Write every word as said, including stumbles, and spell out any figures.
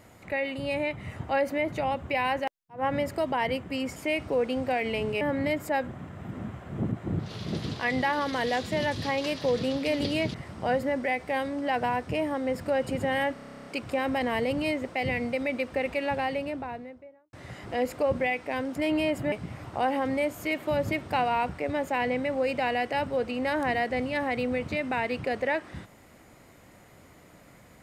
कर लिए हैं और इसमें चॉप प्याज, अब हम इसको बारीक पीस से कोटिंग कर लेंगे। हमने सब अंडा हम अलग से रखाएंगे कोटिंग के लिए और इसमें ब्रेड क्रम्ब लगा के हम इसको अच्छी तरह टिक्कियाँ बना लेंगे। पहले अंडे में डिप करके लगा लेंगे, बाद में फिर हम इसको ब्रेड क्रम्ब्स लेंगे इसमें। और हमने सिर्फ़ और सिर्फ कबाब के मसाले में वही डाला था, पुदीना, हरा धनिया, हरी मिर्चें, बारीक अदरक